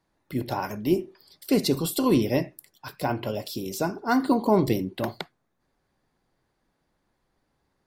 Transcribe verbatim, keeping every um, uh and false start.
Più tardi fece costruire, accanto alla chiesa, anche un convento.